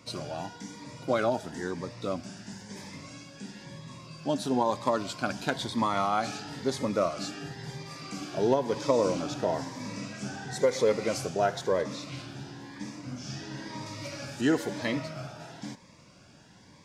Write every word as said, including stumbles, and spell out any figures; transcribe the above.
once in a while, quite often here, but um, once in a while a car just kind of catches my eye. This one does. I love the color on this car, especially up against the black stripes. Beautiful paint.